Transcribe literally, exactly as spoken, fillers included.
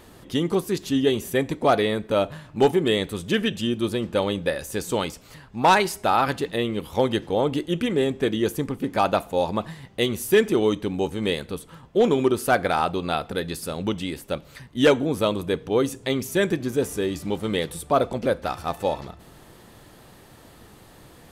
que consistia em cento e quarenta movimentos, divididos então em dez sessões. Mais tarde, em Hong Kong, Ip Man teria simplificado a forma em cento e oito movimentos, um número sagrado na tradição budista, e alguns anos depois em cento e dezesseis movimentos para completar a forma.